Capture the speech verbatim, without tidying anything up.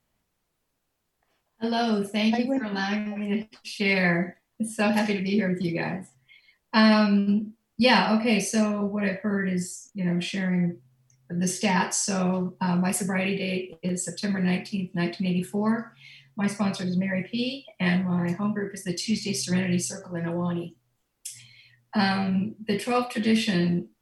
Hello, thank Hi, you for Wendy. allowing me to share. So happy to be here with you guys. Um, yeah, okay, so what I've heard is, you know, sharing the stats. So uh, my sobriety date is September nineteenth, nineteen eighty-four. My sponsor is Mary P, and my home group is the Tuesday Serenity Circle in Ahwahnee. Um, the twelve tradition